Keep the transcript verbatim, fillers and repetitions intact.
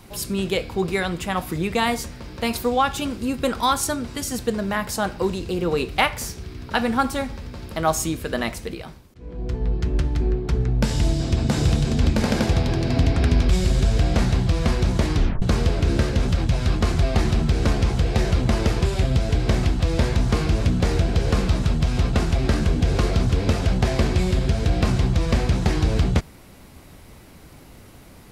Helps me get cool gear on the channel for you guys. Thanks for watching. You've been awesome. This has been the Maxon O D eight oh eight X. I've been Hunter, and I'll see you for the next video.